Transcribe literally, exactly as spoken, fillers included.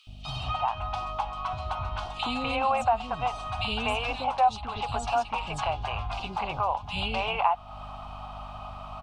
비오의 방송은 매일 새벽 두 시부터 세 시까지, 그리고 매일 아침